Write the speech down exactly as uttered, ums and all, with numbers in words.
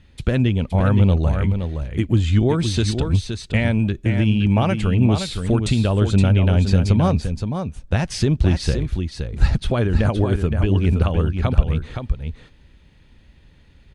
spending an spending arm and a leg. Arm and a leg. It was your, it was system, your system, and, and the monitoring, the monitoring was fourteen dollars and ninety-nine cents a month. a month. That's Simply That's Safe. Simply Safe. That's why they're now That's worth a billion dollar company. company.